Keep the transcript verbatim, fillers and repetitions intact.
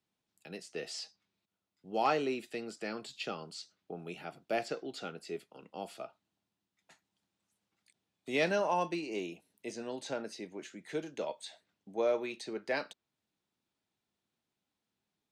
And it's this: why leave things down to chance when we have a better alternative on offer? The N L R B E is an alternative which we could adopt were we to adapt